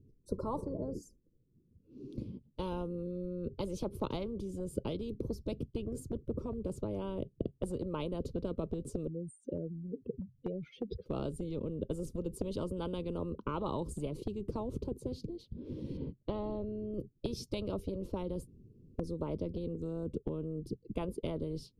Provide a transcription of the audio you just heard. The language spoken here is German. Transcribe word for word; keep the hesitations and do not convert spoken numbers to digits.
zu kaufen ist. Ähm, also ich habe vor allem dieses Aldi-Prospekt-Dings mitbekommen. Das war ja, also in meiner Twitter-Bubble zumindest, ähm, der Shit quasi. Und also es wurde ziemlich auseinandergenommen, aber auch sehr viel gekauft tatsächlich. Ähm, ich denke auf jeden Fall, dass so weitergehen wird und ganz ehrlich,